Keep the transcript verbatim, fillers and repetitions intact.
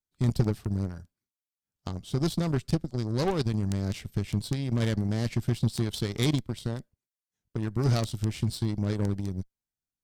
into the fermenter. Um, so this number is typically lower than your mash efficiency. You might have a mash efficiency of, say, eighty percent, but your brew house efficiency might only be in the